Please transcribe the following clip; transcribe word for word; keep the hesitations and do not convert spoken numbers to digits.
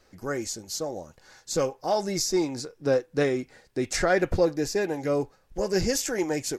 grace and so on. So all these things that they they try to plug this in and go, well, the history makes it